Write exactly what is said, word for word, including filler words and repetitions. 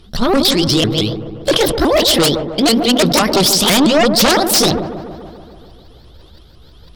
Poetry, Jimmy. Think of poetry, and then think of Doctor Samuel Johnson.